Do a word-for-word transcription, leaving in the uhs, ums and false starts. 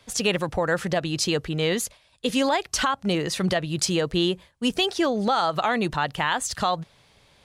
Investigative reporter for W T O P News. If you like top news from W T O P, we think you'll love our new podcast called